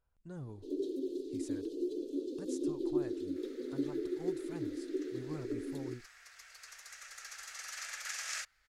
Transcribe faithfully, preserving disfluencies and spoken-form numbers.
"No," he said. "Let's talk quietly, and like old friends we were before we..."